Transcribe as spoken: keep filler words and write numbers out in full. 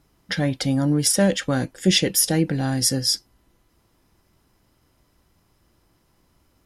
Concentrating on research work for ship stabilizers.